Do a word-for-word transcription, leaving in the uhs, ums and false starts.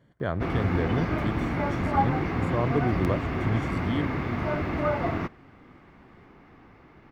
Bir anda kendilerini ilk çizginin sağında buldular. İkinci çizgiyi